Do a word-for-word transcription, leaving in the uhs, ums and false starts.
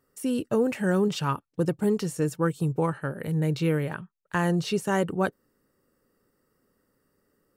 C owned her own shop with apprentices working for her in Nigeria, and she said what